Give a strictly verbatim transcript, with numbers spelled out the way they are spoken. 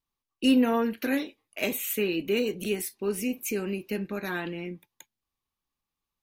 Inoltre è sede di esposizioni temporanee.